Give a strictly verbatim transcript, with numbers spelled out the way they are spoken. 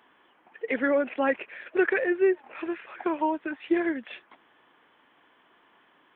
Everyone's like, look at this motherfucker horse, it's huge.